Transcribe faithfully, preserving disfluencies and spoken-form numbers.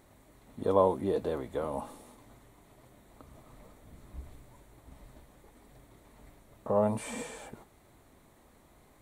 Yellow, yeah, there we go. Orange.